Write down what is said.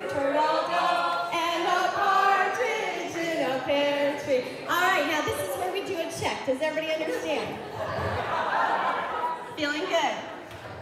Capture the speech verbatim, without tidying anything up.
turtle dove and a partridge in a pear tree. All right, now this is where we do a check. Does everybody understand? Feeling good?